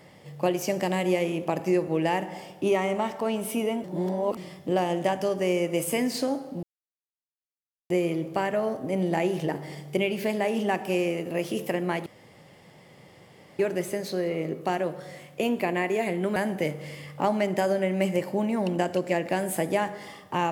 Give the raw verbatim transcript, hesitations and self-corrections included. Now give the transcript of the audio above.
Coalición Canaria y Partido Popular, y además coinciden con el dato de descenso del paro en la isla. Tenerife es la isla que registra el mayor descenso del paro en Canarias. El número antes ha aumentado en el mes de junio, un dato que alcanza ya a